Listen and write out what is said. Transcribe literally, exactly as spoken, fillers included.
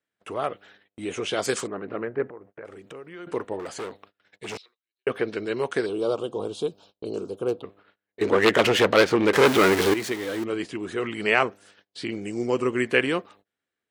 actuar. Y eso se hace fundamentalmente por territorio y por población. Esos son los que entendemos que debería de recogerse en el decreto. En cualquier caso, si aparece un decreto en el que se dice que hay una distribución lineal sin ningún otro criterio,